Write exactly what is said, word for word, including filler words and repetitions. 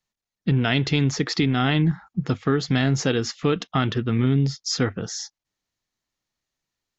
In nineteen sixty-nine, the first man set his foot onto the Moon's surface.